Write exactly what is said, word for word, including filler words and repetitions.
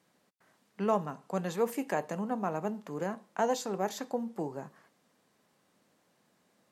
L'home, quan es veu ficat en una mala aventura, ha de salvar-se com puga.